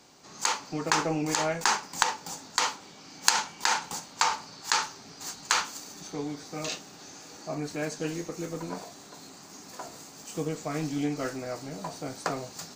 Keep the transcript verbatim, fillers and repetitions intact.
मोठा मोठा मूवमेंट आहे, इसको इसका आपने स्लाइस कर लिए पतले पतले, इसको फिर फाइन जूलियन काटना है आपने ऐसा